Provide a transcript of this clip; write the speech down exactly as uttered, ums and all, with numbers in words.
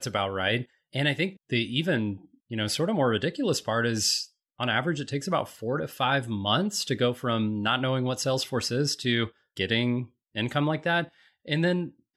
about right. And I think the even, you know, sort of more ridiculous part is on average, it takes about four to five months to go from not knowing what Salesforce is to getting income like that. And then